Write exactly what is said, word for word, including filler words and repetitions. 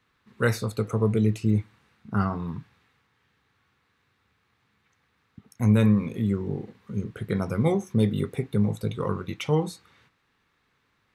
rest of the probability, um, and then you, you pick another move. Maybe you pick the move that you already chose.